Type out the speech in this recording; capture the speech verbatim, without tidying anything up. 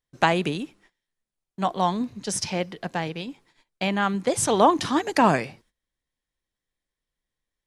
baby, not long, just had a baby. And um, that's a long time ago.